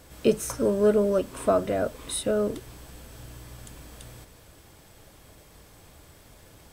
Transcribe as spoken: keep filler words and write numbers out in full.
it's a little like fogged out. So